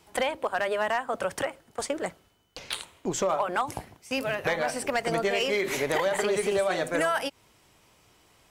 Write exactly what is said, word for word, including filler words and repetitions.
tres, pues ahora llevarás otros tres. ¿Es posible? Usoa. ¿O no? Sí, pero además es que me tengo que ir. que ir. Que te voy a permitir sí, sí, que te vayas, pero... No, y